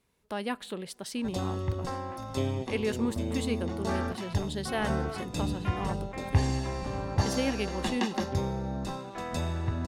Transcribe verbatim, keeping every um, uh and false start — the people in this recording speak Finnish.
tai jaksollista siniaaltoa. Eli jos muistat fysiikan tunnilta sen semmoisen säännöllisen tasaisen aaltokuvan. Ja sen jälkeen kun syntyy,